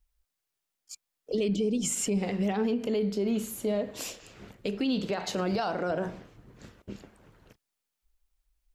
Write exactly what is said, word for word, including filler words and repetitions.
Leggerissime, veramente leggerissime. E quindi ti piacciono gli horror?